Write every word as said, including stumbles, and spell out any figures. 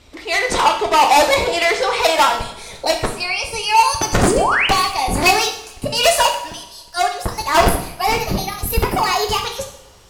I'm here to talk about all the haters who hate on me. Like, seriously, you're all a bunch of stupid bagas. Really? Can you just like maybe go do something else rather than hate on me? Super kawaii Japanese